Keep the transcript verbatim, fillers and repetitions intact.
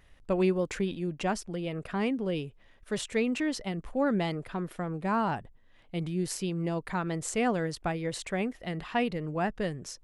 But we will treat you justly and kindly, for strangers and poor men come from God, and you seem no common sailors by your strength and height in weapons.